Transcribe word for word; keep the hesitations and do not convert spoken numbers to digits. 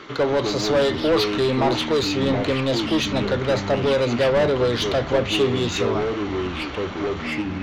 Вот со своей кошкой и морской свинкой мне скучно, когда с тобой разговариваешь, так вообще весело.